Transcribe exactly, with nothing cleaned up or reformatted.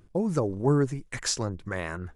O thou worthy, excellent man!